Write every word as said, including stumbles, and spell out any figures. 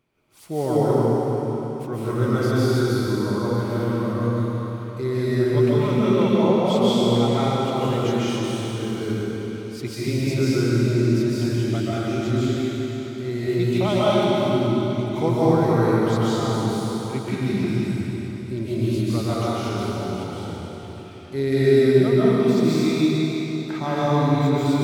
For from the reminiscences of Morocco, e rotolando posto chiamato Reggio, sixteen bagaggi, e he tried to incorporate those sounds repeatedly in his production. E non si how